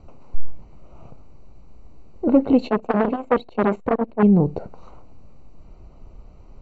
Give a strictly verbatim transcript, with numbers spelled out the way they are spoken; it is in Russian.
Выключи телевизор через сорок минут.